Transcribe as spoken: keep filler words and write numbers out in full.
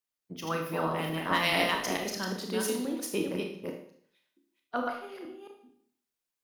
joyful and I I I take the time to do some landscaping. Okay.